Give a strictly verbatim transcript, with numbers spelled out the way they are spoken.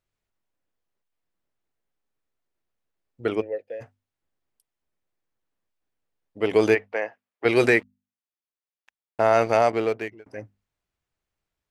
बिल्कुल पढ़ते हैं। बिल्कुल देखते हैं। बिल्कुल देख हाँ, हाँ, बिल्कुल देख लेते हैं।